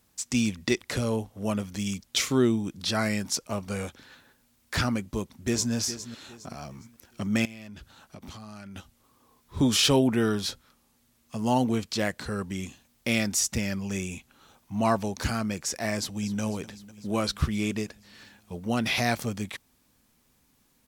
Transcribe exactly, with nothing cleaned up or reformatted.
Steve Ditko, one of the true giants of the comic book business, um, a man upon whose shoulders, along with Jack Kirby and Stan Lee, Marvel Comics as we know it was created. One half of the